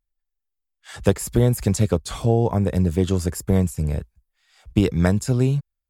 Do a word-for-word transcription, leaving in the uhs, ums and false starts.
The experience can take a toll on the individuals experiencing it, be it mentally,